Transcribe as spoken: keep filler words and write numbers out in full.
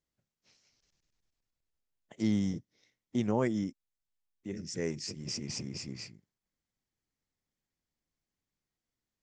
Y, y no, y dieciséis sí, sí, sí, sí, sí.